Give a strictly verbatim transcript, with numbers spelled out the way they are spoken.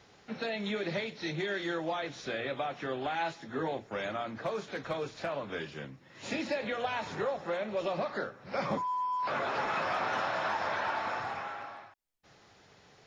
One thing you would hate to hear your wife say about your last girlfriend on Coast to Coast television. She said your last girlfriend was a hooker.